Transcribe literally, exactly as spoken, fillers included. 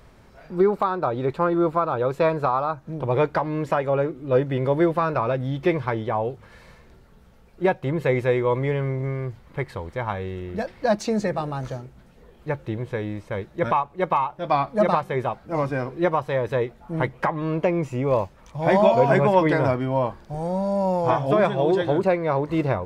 Viewfinder 以力倉 Viewfinder 有 sensor 啦，同埋佢咁細個裏裏邊個 Viewfinder 咧已經係有一點四四個 million pixel， 即係一一千四百萬像。一點四四一百一百一百一百四十一百四十一百四十四係咁丁屎喎，喺個喺嗰個鏡頭入邊喎。哦，所以好好清嘅，好 detail。